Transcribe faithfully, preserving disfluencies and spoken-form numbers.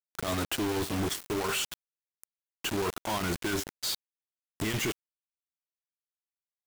on the tools and was forced to work on his business. The interesting